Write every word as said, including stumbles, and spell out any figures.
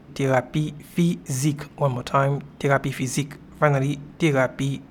therapy physique. One more time, therapy physique. Finally, therapy